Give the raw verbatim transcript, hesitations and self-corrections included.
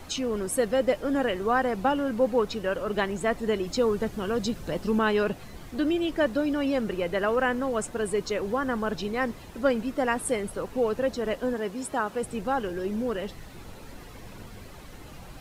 C unu se vede în reluare balul bobocilor organizat de Liceul Tehnologic Petru Maior. Duminică, doi noiembrie, de la ora nouăsprezece, Oana Mărginean vă invită la Senso cu o trecere în revista a festivalului Mureș.